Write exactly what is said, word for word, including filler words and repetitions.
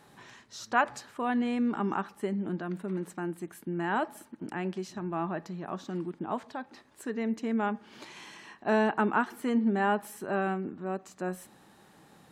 Stadt vornehmen am achtzehnten und am fünfundzwanzigsten März. Eigentlich haben wir heute hier auch schon einen guten Auftakt zu dem Thema. Am achtzehnten März wird das